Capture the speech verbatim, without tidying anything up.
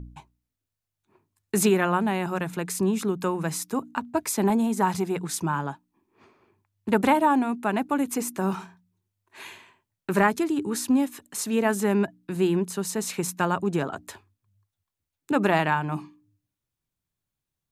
Zírala na jeho reflexní žlutou vestu a pak se na něj zářivě usmála. Dobré ráno, pane policisto. Vrátil jí úsměv s výrazem vím, co se schystala udělat. Dobré ráno.